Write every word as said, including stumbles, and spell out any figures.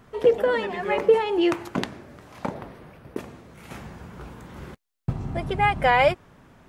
Keep going, I'm right behind you. Look at that, guys.